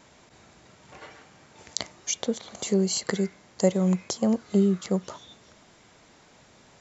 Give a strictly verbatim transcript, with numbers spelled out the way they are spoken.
что случилось с секретарем ким и youtube